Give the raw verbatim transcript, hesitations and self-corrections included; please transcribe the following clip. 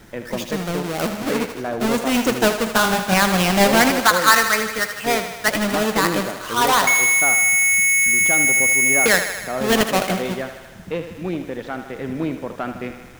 el concepto de la Europa listening to Focus on the Family, and they're learning about how to raise your kids, but in a way that is taught us. Está luchando por su unidad cada vez más cerca de ella. Es muy interesante, es muy importante